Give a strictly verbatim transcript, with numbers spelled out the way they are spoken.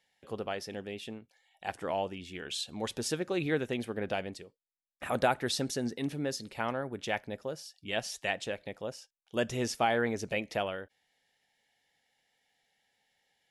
medical device innovation after all these years. More specifically, here are the things we're going to dive into. How Doctor Simpson's infamous encounter with Jack Nicklaus, yes, that Jack Nicklaus, led to his firing as a bank teller.